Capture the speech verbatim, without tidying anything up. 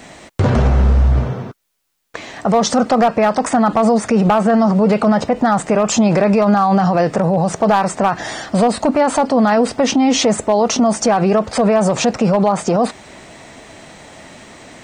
Vo štvrtok a piatok sa na pazovských bazénoch bude konať pätnásty ročník regionálneho veľtrhu hospodárstva. Zoskupia sa tu najúspešnejšie spoločnosti a výrobcovia zo všetkých oblastí hospodárstva.